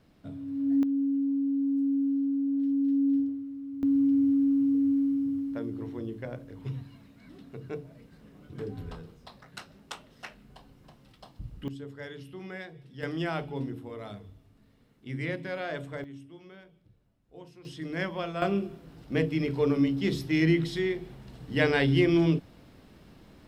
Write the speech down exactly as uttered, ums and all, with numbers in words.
Τα μικροφωνικά έχουν. Τους ευχαριστούμε για μια ακόμη φορά. Ιδιαίτερα ευχαριστούμε όσους συνέβαλαν με την οικονομική στήριξη για να γίνουν